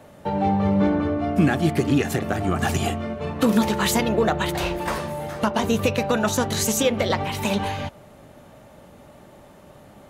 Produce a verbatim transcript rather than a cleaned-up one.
Nadie quería hacer daño a nadie. Tú no te vas a ninguna parte. Papá dice que con nosotros se siente en la cárcel.